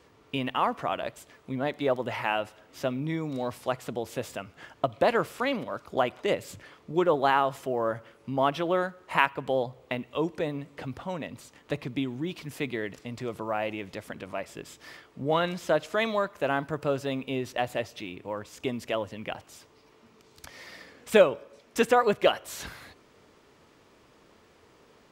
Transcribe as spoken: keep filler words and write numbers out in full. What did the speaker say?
In our products, we might be able to have some new, more flexible system. A better framework like this would allow for modular, hackable, and open components that could be reconfigured into a variety of different devices. One such framework that I'm proposing is S S G, or Skin, Skeleton, Guts. So, to start with Guts.